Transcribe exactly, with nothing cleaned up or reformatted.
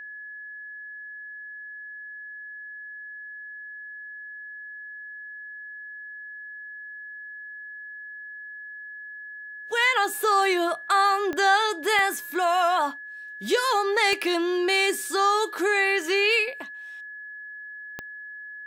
I saw you on the dance floor. You're making me so crazy.